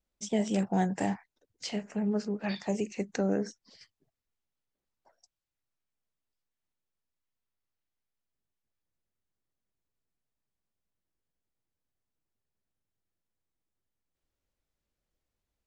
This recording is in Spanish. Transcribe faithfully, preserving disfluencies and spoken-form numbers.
Sí, así aguanta. Ya podemos jugar casi que todos.